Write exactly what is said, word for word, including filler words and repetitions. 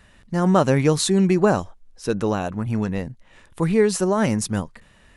"Now, mother, you'll soon be well," said the lad when he went in, "for here's the lion's milk."